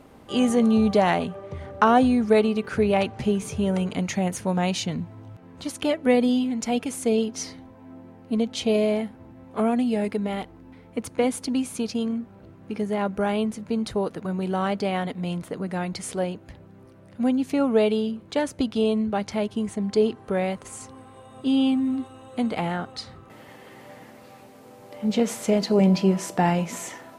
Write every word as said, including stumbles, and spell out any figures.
is a new day. Are you ready to create peace, healing and transformation? Just get ready and take a seat in a chair or on a yoga mat. It's best to be sitting because our brains have been taught that when we lie down it means that we're going to sleep. And when you feel ready, just begin by taking some deep breaths in and out. And just settle into your space.